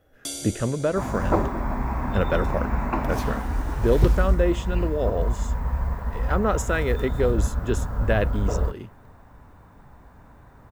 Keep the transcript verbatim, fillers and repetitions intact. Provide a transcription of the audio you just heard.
become a better friend and a better partner. That's right. Build the foundation and the walls. I'm not saying it, it goes just that easily.